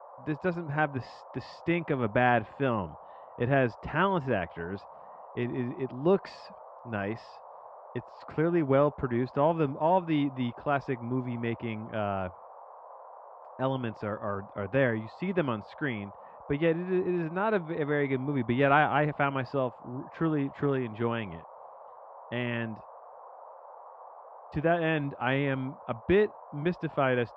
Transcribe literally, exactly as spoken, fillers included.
this doesn't have the, the stink of a bad film. It has talented actors. It, it, it looks nice. It's clearly well produced. All of the all of the, the classic movie making uh, elements are, are, are there. You see them on screen, but yet it, it is not a, a very good movie. But yet I, I found myself r truly truly enjoying it. And to that end, I am a bit mystified as